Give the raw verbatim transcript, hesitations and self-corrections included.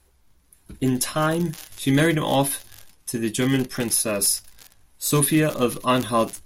In time, she married him off to the German princess Sophia of Anhalt-Zerbst.